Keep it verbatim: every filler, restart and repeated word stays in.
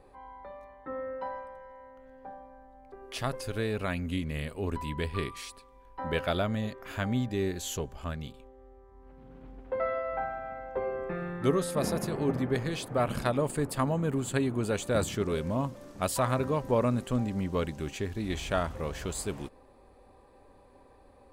چتر رنگین اردیبهشت به قلم حمید سبحانی. درست وسط اردیبهشت برخلاف تمام روزهای گذشته از شروع ماه، از سحرگاه باران تندی میبارید و چهره شهر را شسته بود.